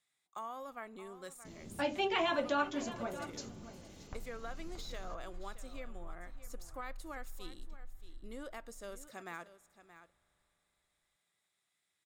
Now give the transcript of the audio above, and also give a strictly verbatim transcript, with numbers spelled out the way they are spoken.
All of our new listeners. I think I have a doctor's appointment. If you're loving the show and want to hear more, subscribe to our feed. New episodes come out